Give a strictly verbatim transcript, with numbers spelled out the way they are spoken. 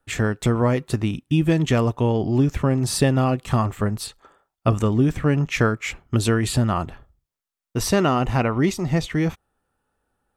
sure to write to the Evangelical Lutheran Synod Conference of the Lutheran Church Missouri Synod. The Synod had a recent history of